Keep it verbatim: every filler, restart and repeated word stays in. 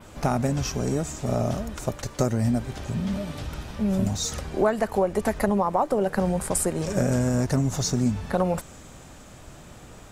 تعبانه شويه فبتضطر هنا بتكون في مصر. والدك ووالدتك كانوا مع بعض ولا كانوا منفصلين؟ آه كانوا منفصلين. كانوا منفصلين.